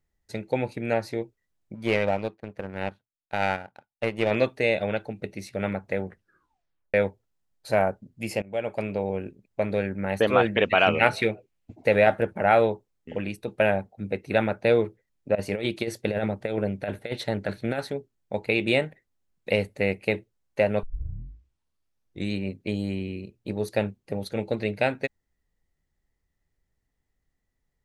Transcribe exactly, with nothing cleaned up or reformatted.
en como gimnasio, llevándote a entrenar a eh, llevándote a una competición amateur, creo. O sea, dicen, bueno, cuando el, cuando el Esté maestro más del, del preparado, ¿no? gimnasio te vea preparado o Mm. listo para competir amateur, de decir, oye, ¿quieres pelear amateur en tal fecha, en tal gimnasio? Ok, bien, este, que te anotan y, y, y buscan, te buscan un contrincante